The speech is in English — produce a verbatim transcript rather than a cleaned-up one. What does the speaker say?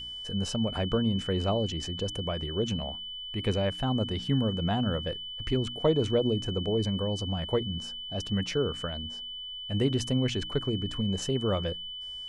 in the somewhat Hibernian phraseology suggested by the original, because I have found that the humor of the manner of it appeals quite as readily to the boys and girls of my acquaintance as to maturer friends, and they distinguish as quickly between the savor of it